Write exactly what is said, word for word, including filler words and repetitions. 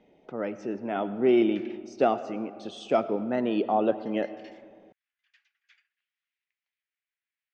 operators now really starting to struggle. Many are looking at